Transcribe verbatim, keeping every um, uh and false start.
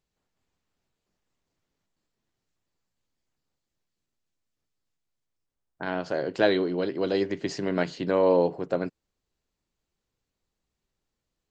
Ah, o sea, claro, igual, igual ahí es difícil, me imagino, justamente